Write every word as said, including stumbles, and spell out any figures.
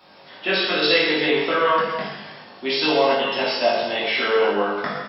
Just for the sake of being thorough, we still wanted to test that to make sure it'll work.